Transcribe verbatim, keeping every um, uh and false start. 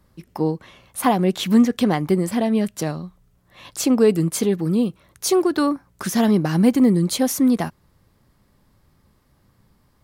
있고 사람을 기분 좋게 만드는 사람이었죠. 친구의 눈치를 보니 친구도 그 사람이 마음에 드는 눈치였습니다.